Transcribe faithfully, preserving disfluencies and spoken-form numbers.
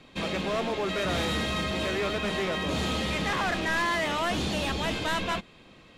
para que podamos volver a él. Que Dios le bendiga a todos. Esta jornada de hoy que llamó el Papa